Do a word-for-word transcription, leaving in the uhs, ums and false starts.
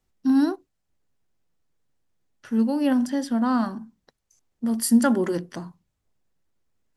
응? 불고기랑 채소랑 나 진짜 모르겠다.